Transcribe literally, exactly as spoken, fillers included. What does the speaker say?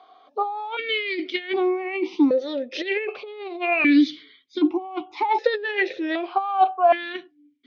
Only generations of G P Us support Tesla hardware.